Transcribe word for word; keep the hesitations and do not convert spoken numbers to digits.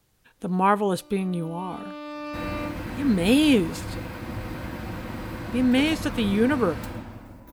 the marvelous being you are. Be amazed. Be amazed at the universe.